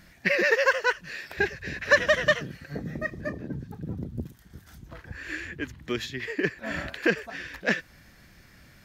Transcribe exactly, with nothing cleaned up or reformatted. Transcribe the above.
It's bushy.